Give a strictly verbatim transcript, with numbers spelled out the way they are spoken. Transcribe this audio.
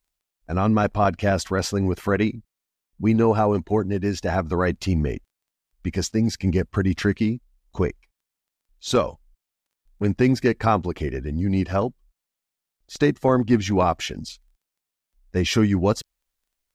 And on my podcast, Wrestling with Freddie, we know how important it is to have the right teammate, because things can get pretty tricky quick. So, when things get complicated and you need help, State Farm gives you options. They show you what's